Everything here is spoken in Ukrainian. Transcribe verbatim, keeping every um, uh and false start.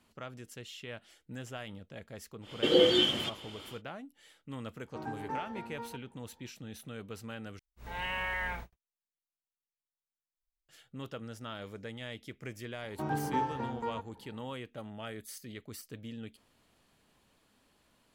Справді це ще не зайнята якась конкуренція фахових видань. Ну, наприклад, Movigram, який абсолютно успішно існує без мене вже. Ну, там, не знаю, видання, які приділяють посилену увагу кіно і там мають якусь стабільну